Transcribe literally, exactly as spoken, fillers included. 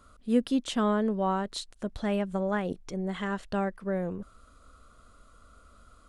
Yuki-chan watched the play of the light in the half-dark room.